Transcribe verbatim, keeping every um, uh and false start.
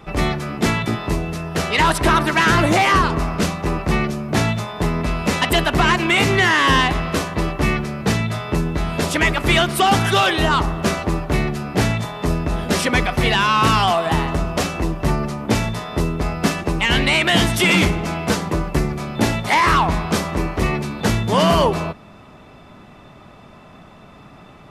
You know, it comes around here just about midnight. She make her feel so good, Lord. She make her feel alright. And her name is G. Hell. Whoa.